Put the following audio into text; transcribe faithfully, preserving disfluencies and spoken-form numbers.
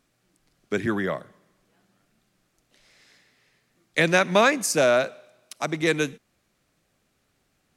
But here we are. And that mindset, I began to